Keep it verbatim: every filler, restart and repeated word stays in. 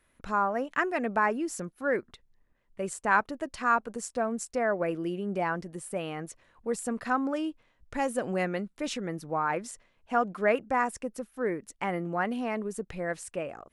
Polly, I'm going to buy you some fruit." They stopped at the top of the stone stairway leading down to the sands, where some comely peasant women, fishermen's wives, held great baskets of fruits, and in one hand was a pair of scales.